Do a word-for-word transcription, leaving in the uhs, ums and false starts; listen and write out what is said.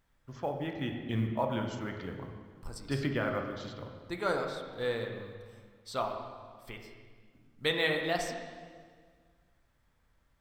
Du får virkelig en oplevelse, du ikke glemmer. Præcis. Det fik jeg i hvert fald sidste år. Det gør jeg også. Øh, så fedt. Men øh, lad os...